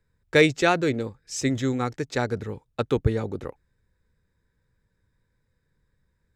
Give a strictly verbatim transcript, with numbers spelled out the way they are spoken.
ꯀꯩ ꯆꯥꯗꯣꯏꯅꯣ ꯁꯤꯡꯖꯨ ꯉꯥꯛꯇ ꯆꯥꯒꯗ꯭ꯔꯣ ꯑꯇꯣꯞꯄ ꯌꯥꯎꯒꯗ꯭ꯔꯣ꯫